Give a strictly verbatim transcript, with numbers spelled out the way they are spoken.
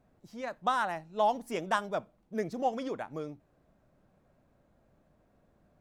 เฮียบ้าอะไรร้องเสียงดังแบบหนึ่งชั่วโมงไม่หยุดอ่ะมึง